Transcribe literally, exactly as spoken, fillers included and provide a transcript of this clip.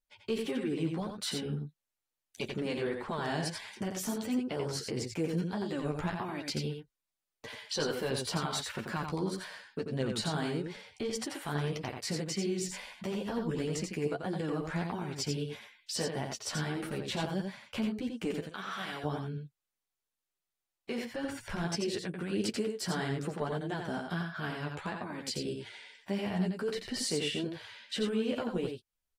if you really want to. It merely requires that something else is given a lower priority. So the first task for couples with no time is to find activities they are willing to give a lower priority, so that time for each other can be given a higher one. If both parties agree to give time for one another a higher priority, they are in a good position to reawaken